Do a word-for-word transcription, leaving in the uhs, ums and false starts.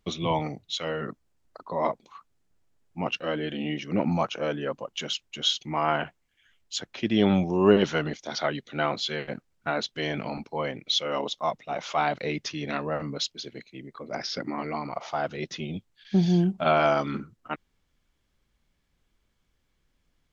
was long, so I got up much earlier than usual. Not much earlier, but just just my circadian rhythm, if that's how you pronounce it, has been on point. So I was up like five eighteen. I remember specifically because I set my alarm at five eighteen. Mm-hmm. Um, and